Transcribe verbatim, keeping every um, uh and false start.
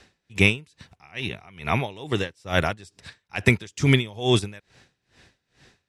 games. I, I mean, I'm all over that side. I just, I think there's too many holes in that.